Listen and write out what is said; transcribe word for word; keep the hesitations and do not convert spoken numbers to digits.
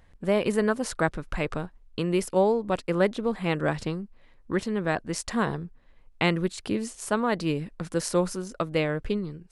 There is another scrap of paper in this all but illegible handwriting written about this time, and which gives some idea of the sources of their opinions.